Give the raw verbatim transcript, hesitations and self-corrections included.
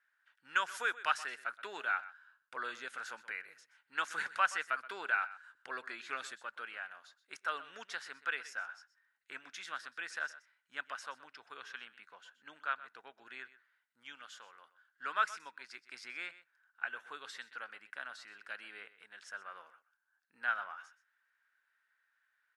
No fue pase de factura por lo de Jefferson Pérez. No fue pase de factura por lo que dijeron los ecuatorianos. He estado en muchas empresas, en muchísimas empresas, y han pasado muchos Juegos Olímpicos. Nunca me tocó cubrir ni uno solo. Lo máximo que, que llegué a los Juegos Centroamericanos y del Caribe en El Salvador. Nada más.